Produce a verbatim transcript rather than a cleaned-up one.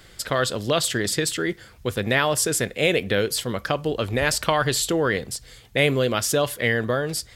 NASCAR's illustrious history with analysis and anecdotes from a couple of NASCAR historians, namely myself, Aaron Burns,